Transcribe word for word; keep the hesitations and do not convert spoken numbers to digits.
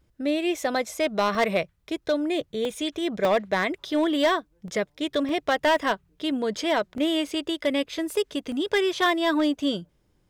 मेरी समझ से बाहर है कि तुमने ए.सी.टी. ब्रॉडबैंड क्यों लिया, जबकि तुम्हें पता था कि मुझे अपने ए.सी.टी. कनेक्शन से कितनी परेशानियाँ हुई थीं।